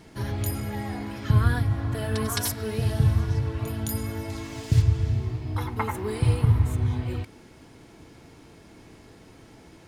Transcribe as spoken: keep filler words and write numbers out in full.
Behind there is a screen. On both ways.